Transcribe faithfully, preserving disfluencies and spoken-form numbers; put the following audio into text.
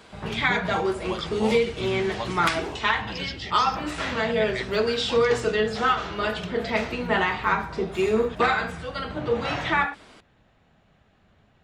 Cap that was included in my package. Obviously my hair is really short, so there's not much protecting that I have to do, but I'm still gonna put the wig cap.